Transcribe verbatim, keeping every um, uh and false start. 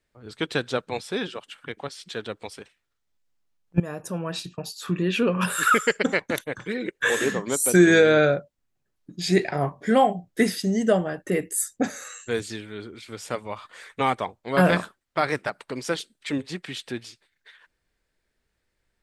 Est-ce que tu as déjà pensé, genre, tu ferais quoi si tu as déjà pensé? Mais attends, moi j'y pense tous les jours. On est dans le même C'est, bateau. euh, j'ai un plan défini dans ma tête. Vas-y, je veux, je veux savoir. Non, attends, on va Alors, faire par étapes. Comme ça, je- tu me dis, puis je te dis.